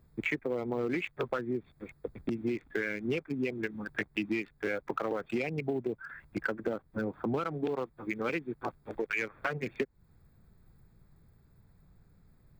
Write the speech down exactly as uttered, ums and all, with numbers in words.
Учитывая мою личную позицию, что такие действия неприемлемы, такие действия покрывать я не буду. И когда становился мэром города в январе две тысячи девятнадцатого года, я заранее все